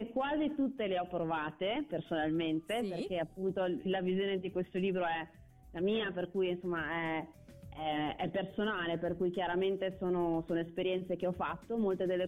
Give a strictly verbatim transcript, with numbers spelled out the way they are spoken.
quasi tutte le ho provate personalmente, sì. perché appunto la visione di questo libro è la mia, per cui insomma è, è, è personale, per cui chiaramente sono, sono esperienze che ho fatto. Molte delle